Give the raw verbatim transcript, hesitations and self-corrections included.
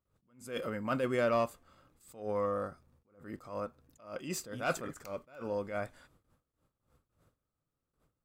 Wednesday, I mean Monday we had off for whatever you call it, uh, Easter. Easter. That's what it's called. That little guy.